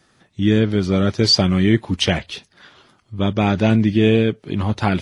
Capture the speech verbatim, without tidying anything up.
یه وزارت صنایع کوچک و بعدن دیگه اینها تلفیق